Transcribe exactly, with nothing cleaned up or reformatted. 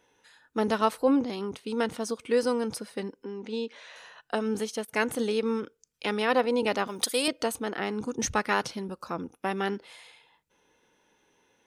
man darauf rumdenkt, wie man versucht, Lösungen zu finden, wie ähm, sich das ganze Leben eher mehr oder weniger darum dreht, dass man einen guten Spagat hinbekommt, weil man